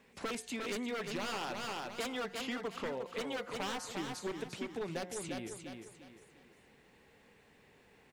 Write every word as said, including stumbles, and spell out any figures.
placed you in your job, in your cubicle, in your classrooms with the people next to you.